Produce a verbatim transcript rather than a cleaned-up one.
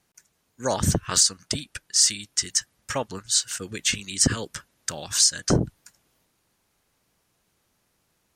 Roth has some deep-seated problems for which he needs help, Dorff said.